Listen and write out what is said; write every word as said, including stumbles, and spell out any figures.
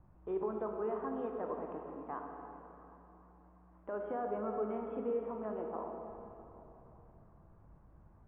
일본 정부에 항의했다고 밝혔습니다. 러시아 외무부는 십일 성명에서